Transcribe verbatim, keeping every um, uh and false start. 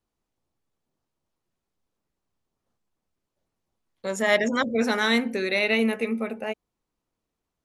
O sea, eres una persona aventurera y no te importa.